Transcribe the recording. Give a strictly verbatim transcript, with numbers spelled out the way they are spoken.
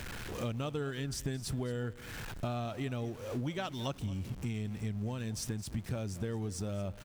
another instance where, uh, you know, we got lucky in, in one instance because there was a,